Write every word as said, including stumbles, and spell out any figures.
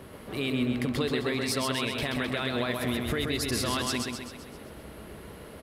in completely redesigning a camera, going away from your previous designs and